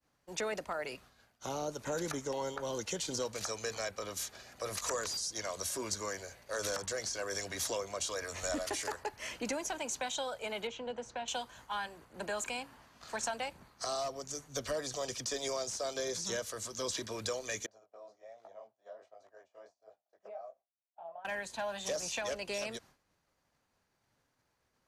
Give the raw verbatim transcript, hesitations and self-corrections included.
Enjoy the party. Uh, the party will be going, well, the kitchen's open until midnight, but of, but of course, you know, the food's going to, or the drinks and everything will be flowing much later than that, I'm sure. You doing something special in addition to the special on the Bills game for Sunday? Uh, well, the, the party's going to continue on Sundays. Mm-hmm. Yeah, for, for those people who don't make it to the Bills game, you know, the Irishman's a great choice to, to come yeah. out. Uh, Monitors Television yes, will be showing yep, the game. Yep.